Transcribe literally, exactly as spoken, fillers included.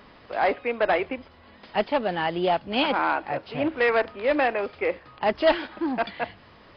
Ice cream बनाई थी। अच्छा, बना ली आपने? हाँ, अच्छा। तीन फ्लेवर किए मैंने उसके। अच्छा